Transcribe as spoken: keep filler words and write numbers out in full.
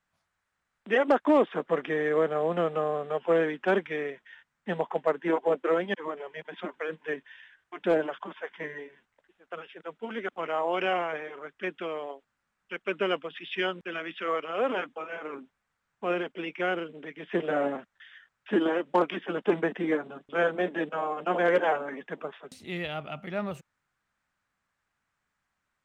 De ambas cosas, porque bueno, uno no, no puede evitar que hemos compartido cuatro años y bueno, a mí me sorprende muchas de las cosas que, que se están haciendo públicas. Por ahora eh, respeto, respeto la posición de la vicegobernadora de poder, poder explicar de qué se la... Se la, por qué se lo está investigando. Realmente no, no me agrada que esté pasando. Sí, apelamos